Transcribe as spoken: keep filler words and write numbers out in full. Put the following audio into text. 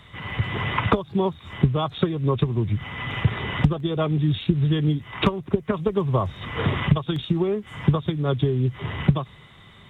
Kosmos zawsze jednoczył ludzi. Zabieram dziś z ziemi cząstkę każdego z was. Waszej siły, waszej nadziei, was